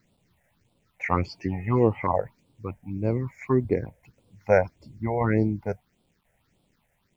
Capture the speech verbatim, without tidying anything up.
Trust in your heart, but never forget that you're in the